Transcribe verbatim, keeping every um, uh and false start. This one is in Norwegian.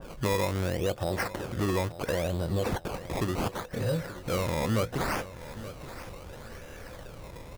når en japansk fluent og en norsk turist ja, møtes.